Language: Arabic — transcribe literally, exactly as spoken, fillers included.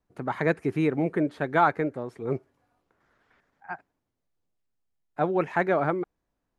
تبقى حاجات كتير ممكن تشجعك انت اصلا. اول حاجه واهم